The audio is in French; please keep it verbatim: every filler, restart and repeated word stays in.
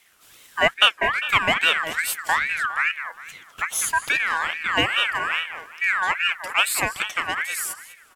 trois cent quatre-vingt-dix.